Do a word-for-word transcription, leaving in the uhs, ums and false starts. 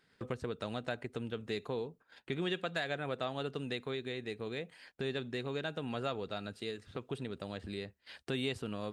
ऊपर से बताऊंगा ताकि तुम जब देखो, क्योंकि मुझे पता है अगर मैं बताऊंगा तो तुम देखो ही गए देखोगे, तो ये जब देखोगे ना तो मजा बहुत आना चाहिए, सब कुछ नहीं बताऊंगा इसलिए। तो ये सुनो,